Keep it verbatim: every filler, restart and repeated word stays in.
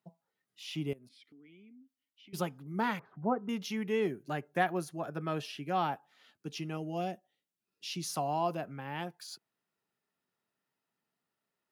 She didn't scream. She was like, Max, what did you do? Like, that was what the most she got. But you know what? She saw that Max